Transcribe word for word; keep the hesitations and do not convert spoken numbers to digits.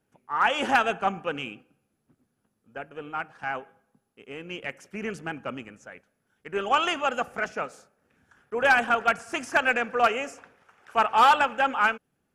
I have a company that will not have any experienced men coming inside. It will only for the freshers. Today I have got six hundred employees. For all of them, I'm